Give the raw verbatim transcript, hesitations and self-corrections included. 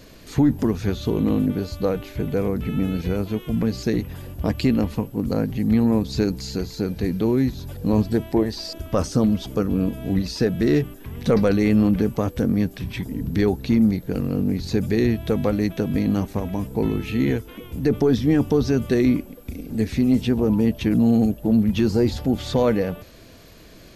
fui professor na Universidade Federal de Minas Gerais. Eu comecei aqui na faculdade em mil novecentos e sessenta e dois. Nós depois passamos para o I C B. Trabalhei no departamento de bioquímica no I C B. Trabalhei também na farmacologia. Depois me aposentei definitivamente, no, como diz a expulsória.